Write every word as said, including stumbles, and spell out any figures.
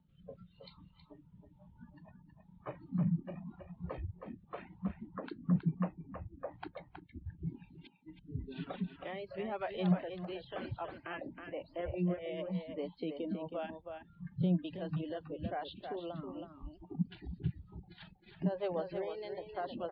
Guys, we have an infestation of ants everywhere. They're taking over. I think because we left the trash too long. Because it was raining, the trash was